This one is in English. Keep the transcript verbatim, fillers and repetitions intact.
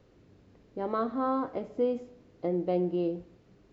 Yamaha Asics and Bengay